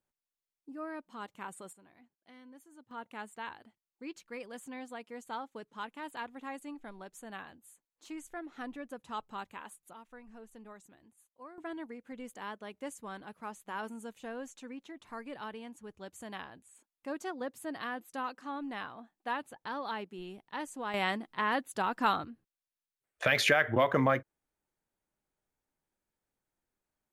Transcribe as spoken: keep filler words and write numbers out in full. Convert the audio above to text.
You're a podcast listener, and this is a podcast ad. Reach great listeners like yourself with podcast advertising from Libsyn Ads. Choose from hundreds of top podcasts offering host endorsements, or run a reproduced ad like this one across thousands of shows to reach your target audience with Libsyn Ads. Go to libsyn ads dot com now. That's L I B S Y N ads dot com. Thanks, Jack. Welcome, Mike.